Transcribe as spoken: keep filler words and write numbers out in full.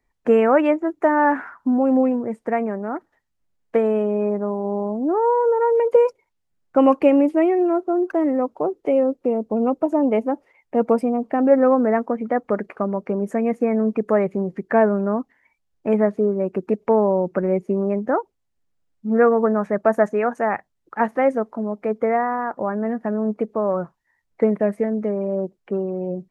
Que oye, eso está muy, muy extraño, ¿no? Pero no, normalmente como que mis sueños no son tan locos, te digo que pues no pasan de eso, pero pues sin en cambio luego me dan cosita porque como que mis sueños tienen un tipo de significado, ¿no? Es así de qué tipo predecimiento. Luego, bueno, se pasa así, o sea, hasta eso, como que te da, o al menos a mí un tipo sensación de que